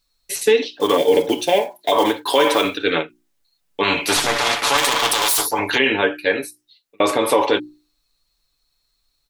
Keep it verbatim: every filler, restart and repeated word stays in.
oder, oder Butter, aber mit Kräutern drinnen. Und das schmeckt halt Kräuterbutter, was du vom Grillen halt kennst. Und das kannst du auf dein